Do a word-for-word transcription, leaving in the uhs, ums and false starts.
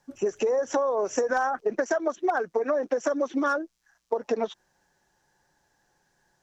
Si es que eso se da, empezamos mal, pues no, empezamos mal porque nos